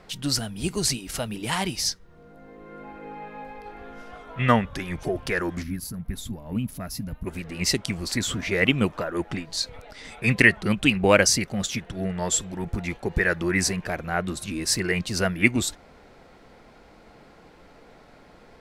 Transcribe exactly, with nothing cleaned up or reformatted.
dos amigos e familiares? Não tenho qualquer objeção pessoal em face da providência que você sugere, meu caro Euclides. Entretanto, embora se constitua um nosso grupo de cooperadores encarnados de excelentes amigos,